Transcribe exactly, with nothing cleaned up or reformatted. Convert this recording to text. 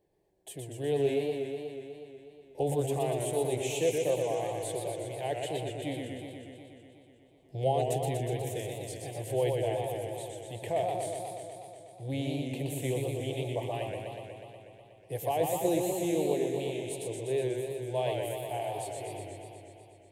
to really, over time, slowly shift our minds so that we actually do want to do good things and avoid bad things, because we can feel the meaning behind it. If I fully feel what it means to live life as a